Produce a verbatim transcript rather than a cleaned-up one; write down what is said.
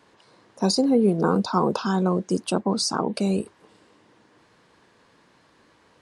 頭先喺元朗淘太路跌咗部手機